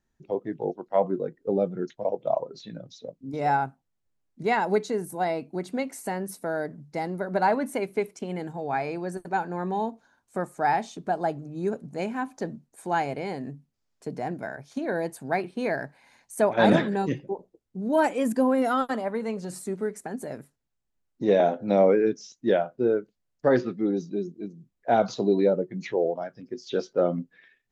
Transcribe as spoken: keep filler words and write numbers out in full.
Poke Bowl for probably like eleven or twelve dollars, you know, so. Yeah. Yeah, which is like, which makes sense for Denver, but I would say fifteen in Hawaii was about normal for fresh, but like you, they have to fly it in to Denver. Here, it's right here. So I, I don't know yeah. what is going on. Everything's just super expensive. Yeah, no, it's, yeah, the price of food is, is, is absolutely out of control. And I think it's just, um,